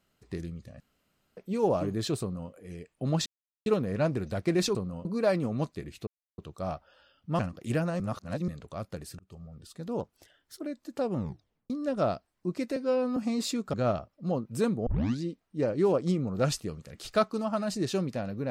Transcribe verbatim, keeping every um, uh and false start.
てるみたいな。要はあれでしょ、その、えー、面白いの選んでるだけでしょ、そのぐらいに思ってる人とか、まあなんかいらないななじゅうねんとかあったりすると思うんですけど、それって多分みんなが受け手側の編集家がもう全部同じ、いや要はいいもの出してよみたいな企画の話でしょみたいなぐらい